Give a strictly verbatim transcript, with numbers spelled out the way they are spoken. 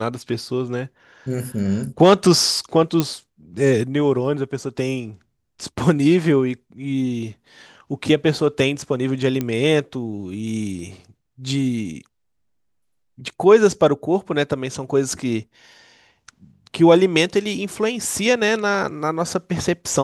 das pessoas, né? Uhum. Quantos, quantos é, neurônios a pessoa tem disponível e, e o que a pessoa tem disponível de alimento e de, de coisas para o corpo, né? Também são coisas que, que o alimento ele influencia, né, na, na nossa percepção